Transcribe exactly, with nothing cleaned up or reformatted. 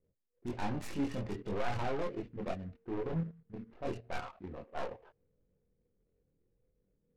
Die anschließende Torhalle ist mit einem Turm mit Felddach überbaut.